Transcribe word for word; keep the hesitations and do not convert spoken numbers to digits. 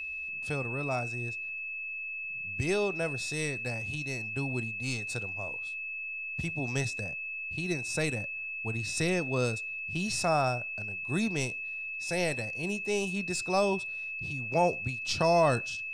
fail to realize is Bill never said that he didn't do what he did to them hoes. People miss that. He didn't say that. What he said was he signed an agreement saying that anything he disclosed, he won't be charged